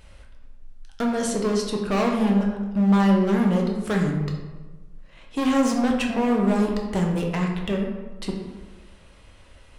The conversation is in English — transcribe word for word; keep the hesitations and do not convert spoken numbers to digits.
unless it is to call him my learned friend. He has much more right than the actor to